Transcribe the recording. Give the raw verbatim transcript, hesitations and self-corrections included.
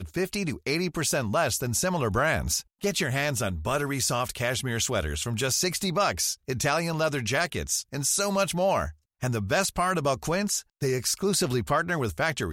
fifty to eighty percent less than similar brands. Get your hands on buttery soft cashmere sweaters from just sixty bucks, Italian leather jackets, and so much more. And the best part about Quince, they exclusively partner with factories